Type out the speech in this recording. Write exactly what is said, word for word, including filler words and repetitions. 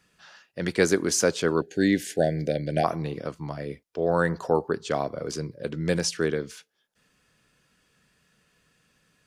And because it was such a reprieve from the monotony of my boring corporate job, I was an administrative